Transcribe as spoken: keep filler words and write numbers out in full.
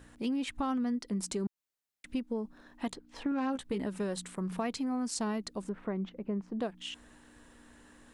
The English Parliament and still more people had throughout been averse from fighting on the side of the French against the Dutch.